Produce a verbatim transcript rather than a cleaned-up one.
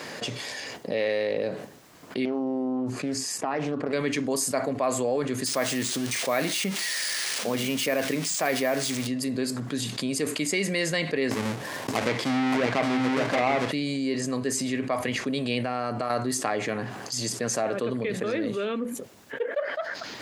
É, eu fiz estágio no programa de bolsas da Compass U O L, onde eu fiz parte do estudo de quality, onde a gente era trinta estagiários divididos em dois grupos de quinze. Eu fiquei seis meses na empresa, né? Até que acabou muito claro e eles não decidiram ir pra frente com ninguém da, da, do estágio, né? Eles dispensaram todo mundo, infelizmente. Dois anos.